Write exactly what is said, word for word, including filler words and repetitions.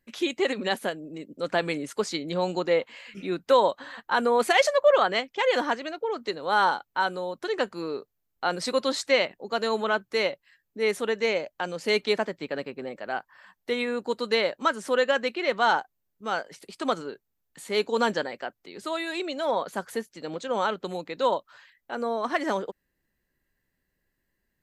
聞いてる皆さんのために少し日本語で言うと、あの最初の頃はね、キャリアの初めの頃っていうのはあのとにかくあの仕事してお金をもらって、でそれであの生計立てていかなきゃいけないからっていうことで、まずそれができればまあひとまず成功なんじゃないかっていう、そういう意味のサクセスっていうのはもちろんあると思うけど、あのハリーさん